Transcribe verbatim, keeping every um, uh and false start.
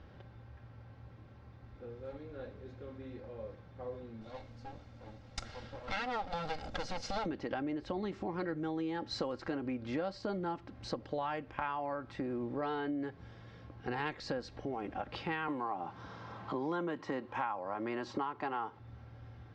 Does that mean that it's going to be uh, probably melting? I don't know, because it's limited. I mean, it's only four hundred milliamps, so it's going to be just enough supplied power to run an access point, a camera, a limited power. I mean, it's not going to